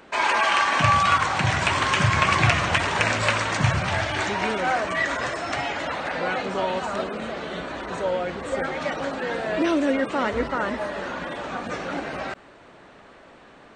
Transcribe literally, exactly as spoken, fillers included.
No, no, you're fine, you're fine.